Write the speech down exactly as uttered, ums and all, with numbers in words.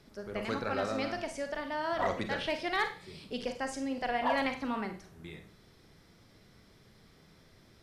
Entonces, tenemos conocimiento que ha sido trasladada al hospital, hospital regional sí. y que está siendo intervenida en este momento. Bien.